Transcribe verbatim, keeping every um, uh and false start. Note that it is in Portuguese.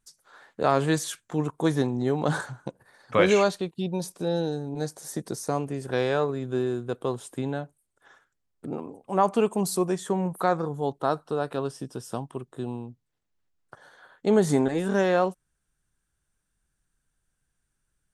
às vezes por coisa nenhuma. Mas eu Pois. acho que aqui neste, nesta situação de Israel e de, da Palestina, na altura começou, deixou-me um bocado revoltado toda aquela situação, porque hum, imagina, Israel